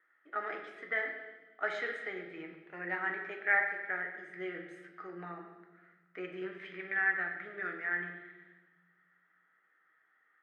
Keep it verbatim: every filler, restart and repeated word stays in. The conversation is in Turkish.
Ama ikisi de aşırı sevdiğim, böyle hani tekrar tekrar izlerim, sıkılmam dediğim filmlerden. Bilmiyorum yani,